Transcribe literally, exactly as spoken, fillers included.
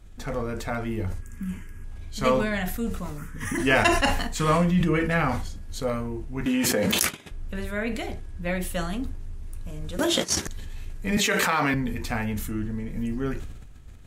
Toda Italia. Yeah. So, I think we're in a food coma. Yeah. So how would you do it now? So what do you think? It was very good. Very filling and delicious. And it's your common Italian food. I mean, and you really